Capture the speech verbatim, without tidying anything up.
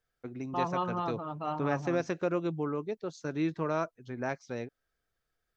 Juggling हाँ जैसा हाँ हाँ करते हो, हाँ हाँ तो हाँ वैसे हाँ। वैसे करोगे बोलोगे तो शरीर थोड़ा रिलैक्स रहेगा।